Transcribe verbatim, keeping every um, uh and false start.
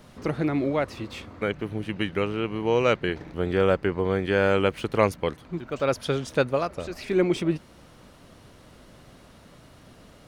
Trochę nam ułatwić. Najpierw musi być gorzej, żeby było lepiej. Będzie lepiej, bo będzie lepszy transport. Tylko teraz przeżyć te dwa lata. Przez chwilę musi być